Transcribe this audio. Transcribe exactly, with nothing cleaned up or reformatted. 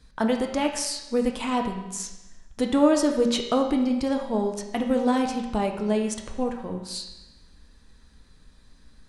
Under the decks were the cabins, the doors of which opened into the hold and were lighted by glazed portholes.